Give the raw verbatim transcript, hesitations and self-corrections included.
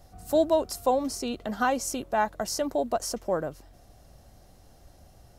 Full Boat's foam seat and high seat back are simple but supportive.